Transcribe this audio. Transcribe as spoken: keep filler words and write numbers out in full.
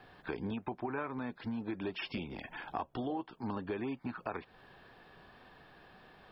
непопулярная книга для чтения, а плод многолетних архивов.